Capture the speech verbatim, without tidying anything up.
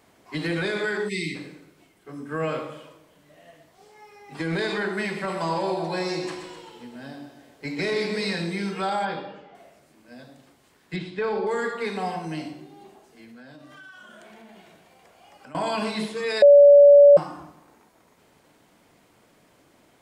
He delivered me from drugs. He delivered me from my old ways. Amen. He gave me a new life. Amen. He's still working on me. Amen. And all he said